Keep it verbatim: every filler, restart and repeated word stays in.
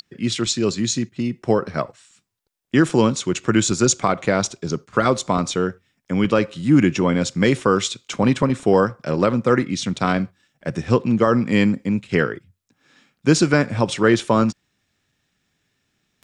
Easter Seals U C P Port Health. Earfluence, which produces this podcast, is a proud sponsor, and we'd like you to join us May first, twenty twenty-four at eleven thirty Eastern Time at the Hilton Garden Inn in Cary. This event helps raise funds